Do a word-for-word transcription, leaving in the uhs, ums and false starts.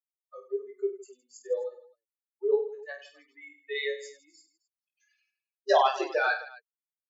a really good team still and will potentially lead the A F Cs? Yeah, I think that